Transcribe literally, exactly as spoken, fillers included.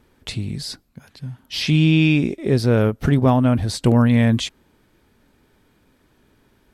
Tease. Gotcha. She is a pretty well-known historian. She